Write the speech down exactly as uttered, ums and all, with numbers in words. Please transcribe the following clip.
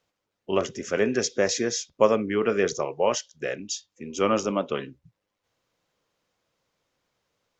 Les diferents espècies poden viure des del bosc dens fins zones de matoll.